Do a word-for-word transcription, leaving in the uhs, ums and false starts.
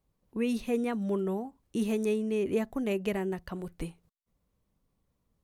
wĩ ihenya mũno ihenya-inĩ rĩa kũnengerana kamũtĩ.